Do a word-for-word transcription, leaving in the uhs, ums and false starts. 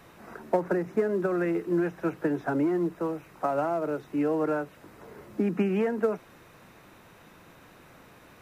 ofreciéndole nuestros pensamientos, palabras y obras, y pidiendo